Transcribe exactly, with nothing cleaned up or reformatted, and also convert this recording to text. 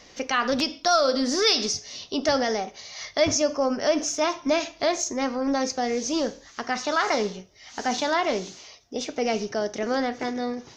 ficado de todos os vídeos. Então, galera, antes eu come... antes é, né? Antes, né? Vamos dar um spoilerzinho. A caixa é laranja. A caixa é laranja. Deixa eu pegar aqui com a outra mão, né? Pra não...